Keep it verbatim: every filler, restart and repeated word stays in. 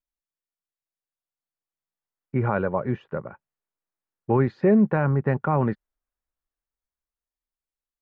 Ihaileva ystävä. Voi sentään miten kaunis.